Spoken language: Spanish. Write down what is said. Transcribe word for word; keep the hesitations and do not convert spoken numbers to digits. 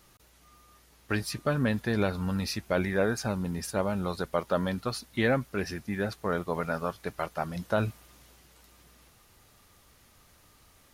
Principalmente las municipalidades administraban los departamentos y eran presididas por el gobernador departamental.